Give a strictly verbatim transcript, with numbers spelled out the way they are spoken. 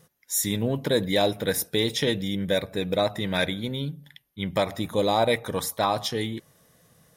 Si nutre di altre specie di invertebrati marini, in particolare crostacei.